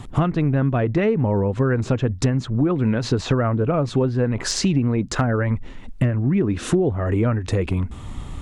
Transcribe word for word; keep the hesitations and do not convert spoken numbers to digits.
Hunting them by day, moreover, in such a dense wilderness as surrounded us was an exceedingly tiring and really foolhardy undertaking.